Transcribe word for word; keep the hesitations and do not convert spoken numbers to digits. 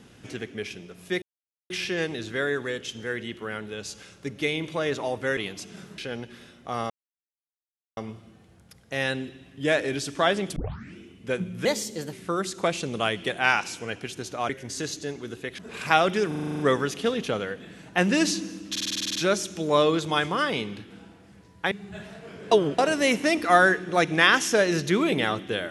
scientific mission. The fiction is very rich and very deep around this. The gameplay is all very intense. Um, and yeah, it is surprising to me that this is the first question that I get asked when I pitch this to audience, consistent with the fiction. How do the rovers kill each other? And this just blows my mind. I, what do they think are like NASA is doing out there?